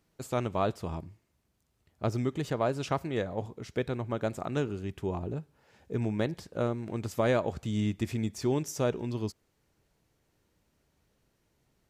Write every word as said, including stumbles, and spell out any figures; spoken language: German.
ist da eine Wahl zu haben. Also möglicherweise schaffen wir ja auch später nochmal ganz andere Rituale. Im Moment, ähm, und das war ja auch die Definitionszeit unseres